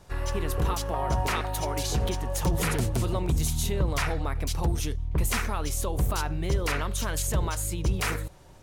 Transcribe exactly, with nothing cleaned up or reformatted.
Hit us pop art, a pop tart, he should get the toaster. But let me just chill and hold my composure, cause he probably sold five mil and I'm trying to sell my C D for